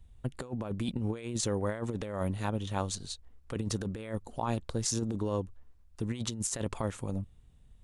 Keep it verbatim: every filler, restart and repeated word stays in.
Not go by beaten ways or wherever there are inhabited houses, but into the bare, quiet places of the globe, the regions set apart for them.